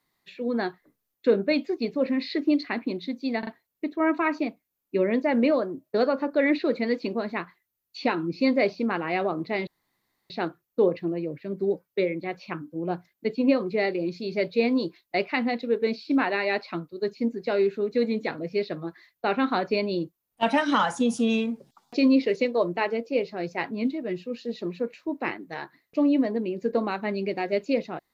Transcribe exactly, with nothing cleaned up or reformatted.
书呢，准备自己做成视听产品之际呢，就突然发现有人在没有得到他个人授权的情况下，抢先在喜马拉雅网站上做成了有声读，被人家抢读了。那今天我们就来联系一下 Jenny， 来看看这本喜马拉雅抢读的亲子教育书究竟讲了些什么。早上好 Jenny。 早上好欣欣。 Jenny 首先给我们大家介绍一下您这本书是什么时候出版的，中英文的名字都麻烦您给大家介绍。